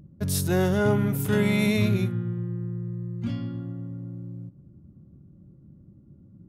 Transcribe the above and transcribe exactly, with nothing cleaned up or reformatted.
Sets them free.